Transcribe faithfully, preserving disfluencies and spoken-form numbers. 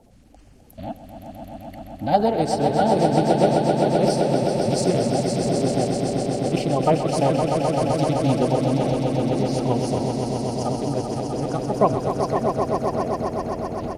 Another is right now we have bigger debt is this year additional five percent of G D P government is also something that we can perform.